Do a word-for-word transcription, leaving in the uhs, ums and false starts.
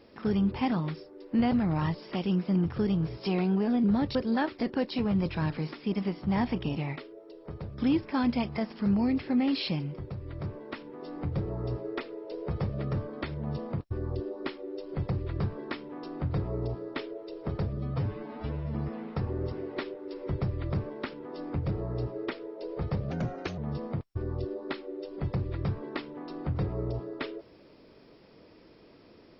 including pedals, memorize settings including steering wheel and much. Would love to put you in the driver's seat of this Navigator. Please contact us for more information.